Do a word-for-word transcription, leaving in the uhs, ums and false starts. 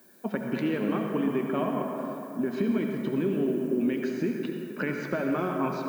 Fait que brièvement, pour les décors, le film a été tourné au, au Mexique, principalement en